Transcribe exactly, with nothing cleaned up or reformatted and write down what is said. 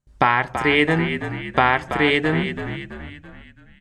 paardrijden, paardrijden.